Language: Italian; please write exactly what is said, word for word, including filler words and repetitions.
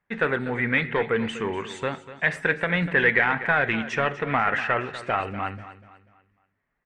La nascita del movimento open source è strettamente legata a Richard Marshall Stallman.